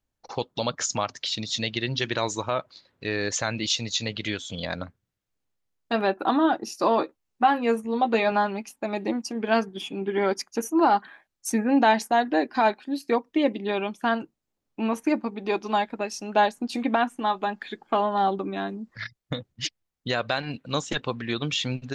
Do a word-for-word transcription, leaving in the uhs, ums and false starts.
kodlama kısmı artık işin içine girince biraz daha e, sen de işin içine giriyorsun yani. Evet ama işte o ben yazılıma da yönelmek istemediğim için biraz düşündürüyor açıkçası da sizin derslerde kalkülüs yok diye biliyorum. Sen nasıl yapabiliyordun arkadaşının dersini? Çünkü ben sınavdan kırık falan aldım yani. Ya ben nasıl yapabiliyordum? Şimdi